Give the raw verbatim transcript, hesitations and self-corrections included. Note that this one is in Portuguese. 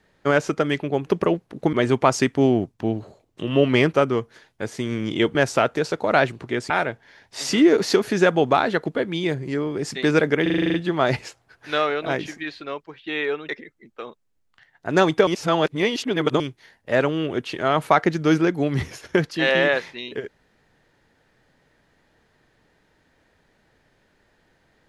essa também com computador, mas eu passei por, por um momento, Adô, assim, eu começar a ter essa coragem, porque assim, cara, se, Uhum. eu- se eu fizer bobagem, a culpa é minha, e eu, esse Sim. peso era grande demais. Não, eu não Aí, tive isso não, porque eu não tinha. Então. ah, não, então, isso não, a minha gente não lembra, não, era um, eu tinha uma faca de dois legumes, eu tinha que, É, sim.